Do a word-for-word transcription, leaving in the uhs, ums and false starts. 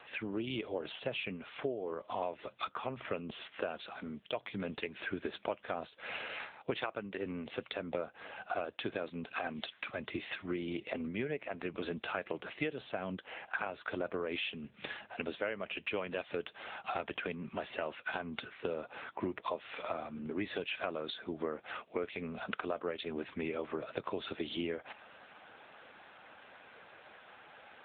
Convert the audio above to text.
three or session four of a conference that I'm documenting through this podcast, which happened in September uh, two thousand twenty-three in Munich, and it was entitled Theatre Sound as Collaboration. And it was very much a joint effort uh, between myself and the group of um, research fellows who were working and collaborating with me over the course of a year.